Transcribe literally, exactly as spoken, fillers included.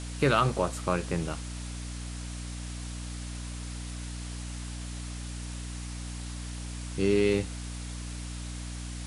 けどあんこは使われてんだ。へえ。